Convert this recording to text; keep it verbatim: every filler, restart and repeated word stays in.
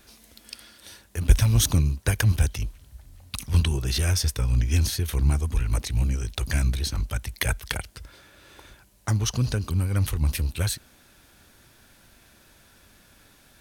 Empezamos con Tuck and Patty, un dúo de jazz estadounidense formado por el matrimonio de Tuck Andrews y Patty Cathcart. Ambos cuentan con una gran formación clásica